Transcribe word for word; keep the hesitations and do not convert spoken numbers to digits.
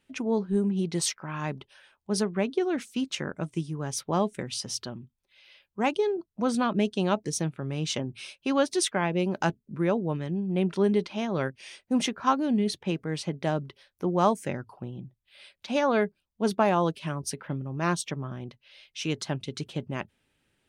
individual whom he described was a regular feature of the U S welfare system. Reagan was not making up this information. He was describing a real woman named Linda Taylor, whom Chicago newspapers had dubbed the Welfare Queen. Taylor was by all accounts a criminal mastermind. She attempted to kidnap